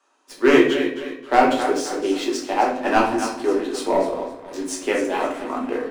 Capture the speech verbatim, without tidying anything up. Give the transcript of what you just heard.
It's rich, proud to twist Alicia's cap and often secure to swallow as it skims out from under.